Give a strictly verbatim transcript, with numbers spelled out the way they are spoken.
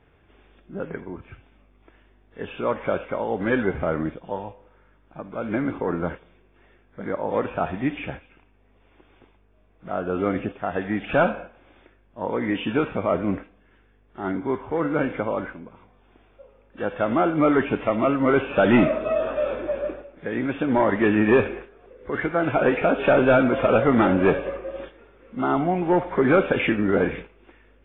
زده بود. اصرار کرد که آقا میل بفرمایید. آقا اول نمیخوردن ولی آقا رو تهدید کرد. بعد از اونی که تهدید کرد آقا یکی دو تا از اون انگور خوردن که حالشون بخور. یا تململ که تململ سلیم، یعنی مثل مارگزیده پشتن حرکت کردن به طرف منزل. مأمون گفت کجا تشریف میبرید؟